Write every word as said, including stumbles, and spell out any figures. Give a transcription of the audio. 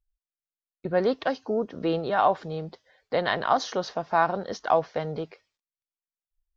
Überlegt euch gut, wen ihr aufnehmt, denn ein Ausschlussverfahren ist aufwendig.